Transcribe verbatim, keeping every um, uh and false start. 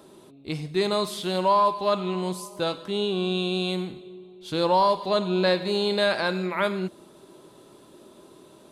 اهدنا الصراط المستقيم صراط الذين أنعمت